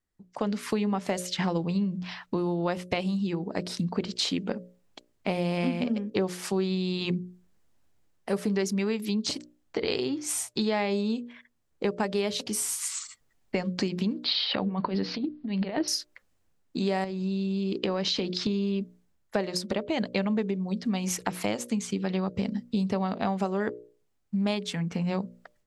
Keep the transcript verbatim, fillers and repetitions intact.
quando fui em uma festa de Halloween, o F P R em Rio, aqui em Curitiba. É, uhum. Eu fui... Eu fui em dois mil e vinte e três, e aí eu paguei acho que cento e vinte, alguma coisa assim, no ingresso. E aí eu achei que valeu super a pena. Eu não bebi muito, mas a festa em si valeu a pena. E então é um valor médio, entendeu?